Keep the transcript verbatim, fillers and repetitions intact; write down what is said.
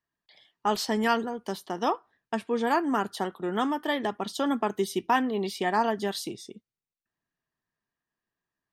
Al senyal del testador, es posarà en marxa el cronòmetre i la persona participant iniciarà l'exercici.